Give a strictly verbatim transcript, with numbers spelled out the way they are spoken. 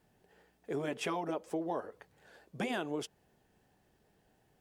who had showed up for work. Ben was